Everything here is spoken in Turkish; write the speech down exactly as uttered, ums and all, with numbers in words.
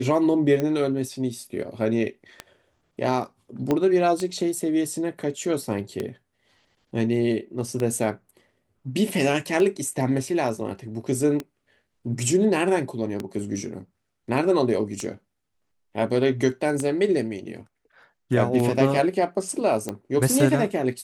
random birinin ölmesini istiyor. Hani ya burada birazcık şey seviyesine kaçıyor sanki. Hani nasıl desem, bir fedakarlık istenmesi lazım artık. Bu kızın gücünü nereden kullanıyor, bu kız gücünü? Nereden alıyor o gücü? Ya böyle gökten zembille mi iniyor? Ya Ya bir orada fedakarlık yapması lazım. Yoksa niye mesela fedakarlık